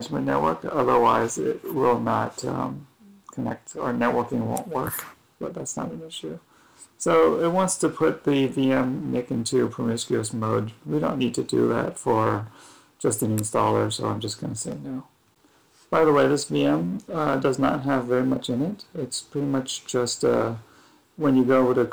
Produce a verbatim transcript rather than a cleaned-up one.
network, otherwise it will not um, connect, or networking won't work, but that's not an issue. So it wants to put the V M N I C into promiscuous mode. We don't need to do that for just an installer, so I'm just going to say no. By the way, this V M uh, does not have very much in it. It's pretty much just uh, when you go over to